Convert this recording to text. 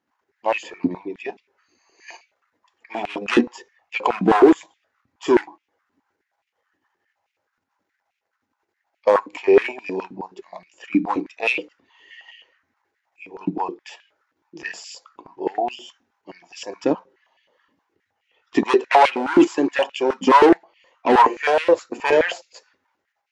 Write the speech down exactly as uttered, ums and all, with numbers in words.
nice and magnitude. We will get decomposed to. Okay, we will put on three point eight. We will put this compose on the center. To get our new center to draw our first, first